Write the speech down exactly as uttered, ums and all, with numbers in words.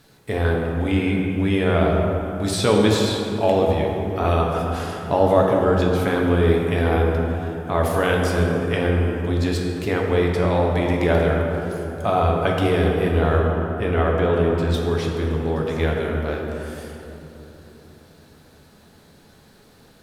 And we we uh, we so miss all of you, uh, all of our Convergence family and our friends, and, and we just can't wait to all be together uh, again in our in our building, just worshiping the Lord together. But